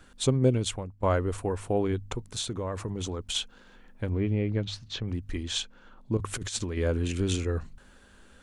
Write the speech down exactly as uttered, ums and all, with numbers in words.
Some minutes went by before Folliot took the cigar from his lips and, leaning against the chimney-piece, looked fixedly at his visitor.